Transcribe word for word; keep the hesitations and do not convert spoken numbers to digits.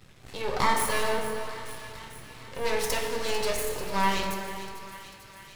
You also, there's definitely just light